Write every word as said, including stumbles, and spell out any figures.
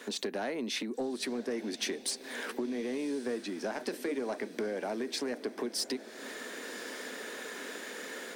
today, and she all she wanted to eat was chips. Wouldn't eat any of the veggies. I have to feed her like a bird. I literally have to put stick